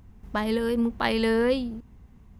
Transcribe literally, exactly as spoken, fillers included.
ไปเลยมึงไปเลย